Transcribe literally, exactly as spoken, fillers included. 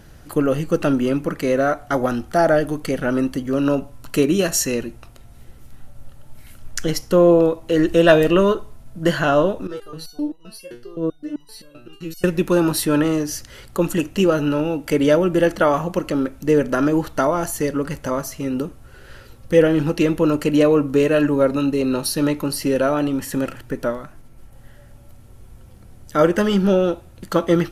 Psicológico también, porque era aguantar algo que realmente yo no quería hacer. Esto, el, el haberlo dejado me causó un cierto, de emoción, un cierto tipo de emociones conflictivas, ¿no? Quería volver al trabajo porque me, de verdad me gustaba hacer lo que estaba haciendo, pero al mismo tiempo no quería volver al lugar donde no se me consideraba ni se me respetaba. Ahorita mismo, en mis,